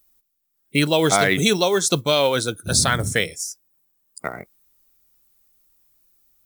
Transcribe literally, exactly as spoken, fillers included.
He lowers I, the he lowers the bow as a, a sign of faith. All right.